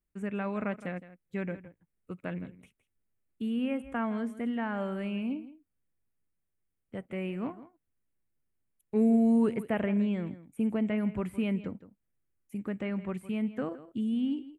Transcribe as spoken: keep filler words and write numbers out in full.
Ser la borracha llorona, totalmente. Y estamos del lado de, ya te digo, uh, está reñido, cincuenta y uno por ciento, cincuenta y uno por ciento y